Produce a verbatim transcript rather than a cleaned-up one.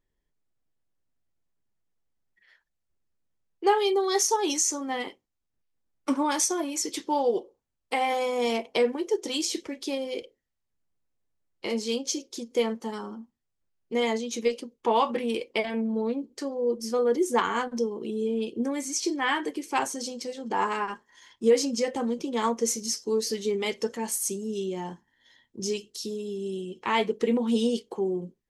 Não, e não é só isso, né? Não é só isso, tipo, é, é muito triste porque é gente que tenta, né? A gente vê que o pobre é muito desvalorizado e não existe nada que faça a gente ajudar. E hoje em dia tá muito em alta esse discurso de meritocracia, de que, ai, do primo rico.